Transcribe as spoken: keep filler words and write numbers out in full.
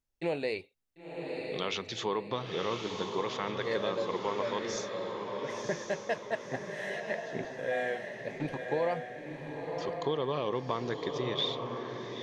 ولا ايه؟ الأرجنتين في أوروبا يا راجل، ده الجغرافيا عندك كده يا خربانة خالص. آه، احنا في الكورة. في الكورة بقى أوروبا عندك كتير.